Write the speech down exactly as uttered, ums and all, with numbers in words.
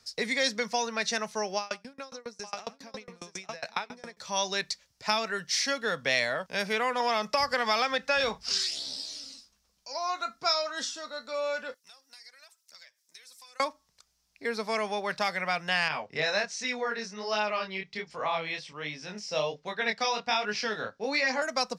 If you guys have been following my channel for a while, you know there was this upcoming movie that I'm gonna call it Powdered Sugar Bear. And if you don't know what I'm talking about, let me tell you. All the powdered sugar good. No, not good enough? Okay, there's a photo. Here's a photo of what we're talking about now. Yeah, that C word isn't allowed on YouTube for obvious reasons, so we're gonna call it powdered sugar. Well, we had heard about the